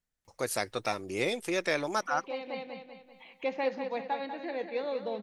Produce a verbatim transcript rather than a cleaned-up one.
Exacto, también, fíjate, lo Que, mataron. que se, que se supuestamente se metió dos,